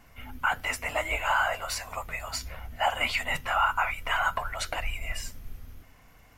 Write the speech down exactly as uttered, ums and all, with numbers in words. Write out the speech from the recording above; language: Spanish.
Antes de la llegada de los europeos, la región estaba habitada por los carides.